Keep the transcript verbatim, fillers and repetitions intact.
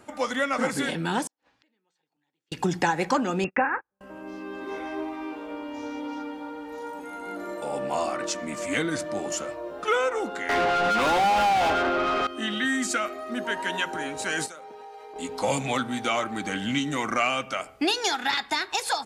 Podrían haberse... ¿Problemas? ¿Dificultad económica? Oh, Marge, mi fiel esposa. ¡Claro que no! Y Lisa, mi pequeña princesa. ¿Y cómo olvidarme del niño rata? ¿Niño rata? Eso